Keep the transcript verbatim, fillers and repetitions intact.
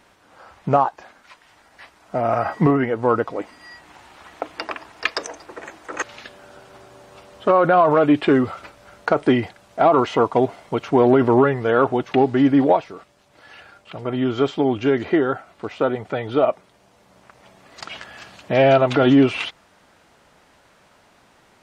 not uh, moving it vertically. So now I'm ready to cut the outer circle, which will leave a ring there, which will be the washer. So I'm going to use this little jig here for setting things up. And I'm going to use